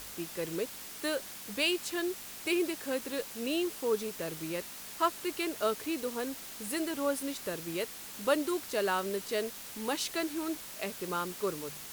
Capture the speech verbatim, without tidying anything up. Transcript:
ترقی کٔرمٕتۍ تہٕ بیٚیہِ چھنہٕ تِہنٛدِ خٲطرٕ نیم فوجی تربیت، ہفتہٕ کٮ۪ن ٲخری دۄہن زِنٛدٕ روزنٕچ تربیت، بندوق چلاونہٕ چٮ۪ن مشقن ہُنٛد احتمام کوٚرمُت۔